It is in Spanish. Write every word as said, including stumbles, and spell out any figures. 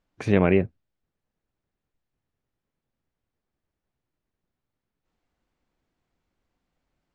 ¿Qué se llamaría?